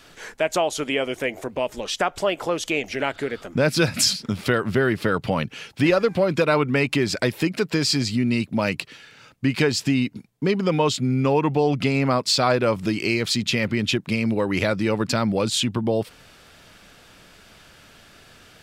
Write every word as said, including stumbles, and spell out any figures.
That's also the other thing for Buffalo. Stop playing close games. You're not good at them. That's, that's a fair, very fair point. The other point that I would make is I think that this is unique, Mike, because the maybe the most notable game outside of the A F C Championship game where we had the overtime was Super Bowl